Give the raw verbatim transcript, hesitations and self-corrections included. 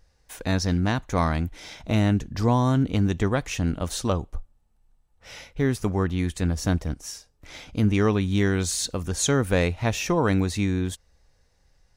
as in map drawing, and drawn in the direction of slope. Here's the word used in a sentence. In the early years of the survey, haz shoring was used